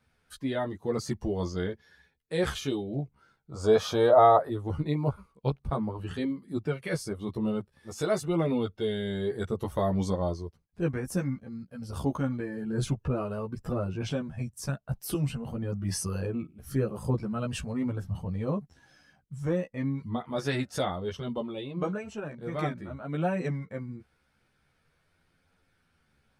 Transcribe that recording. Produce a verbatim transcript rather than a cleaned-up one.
הפתיעה מכל הסיפור הזה, איכשהו, זה שהיבואנים עוד פעם מרוויחים יותר כסף. זאת אומרת, נסה להסביר לנו את, את התופעה המוזרה הזאת. תראה, בעצם הם, הם זכו כאן לאיזשהו פער, לארביטראז'. יש להם היצע עצום של מכוניות בישראל, לפי הערכות למעלה מ-שמונים אלף מכוניות, והם... מה, מה זה היצע? יש להם במלאים? במלאים שלהם, כן, כן. המלאי הם... הם...